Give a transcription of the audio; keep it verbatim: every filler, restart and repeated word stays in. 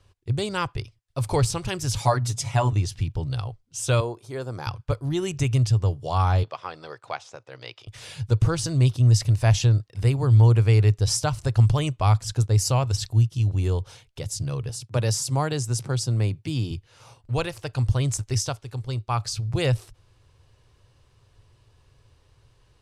It may not be. Of course, sometimes it's hard to tell these people no, so hear them out, but really dig into the why behind the request that they're making. The person making this confession, they were motivated to stuff the complaint box because they saw the squeaky wheel gets noticed. But as smart as this person may be, what if the complaints that they stuffed the complaint box with